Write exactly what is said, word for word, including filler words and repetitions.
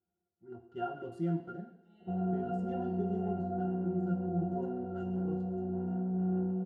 bloquearlo siempre, pero sí hemos tenido bastantes amigos